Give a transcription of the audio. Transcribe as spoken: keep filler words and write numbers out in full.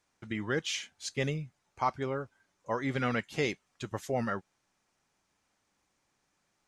To be rich, skinny, popular, or even own a cape to perform a